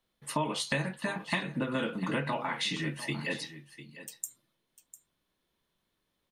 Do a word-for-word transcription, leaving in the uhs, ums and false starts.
Folle sterkte en der wurde in gruttel aksjes útfierd.